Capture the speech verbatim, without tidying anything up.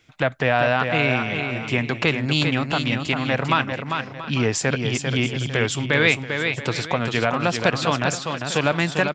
Plateada, eh, entiendo que el niño también tiene un hermano, y ese, y- y- y- pero es un bebé. Entonces, cuando llegaron las personas, solamente al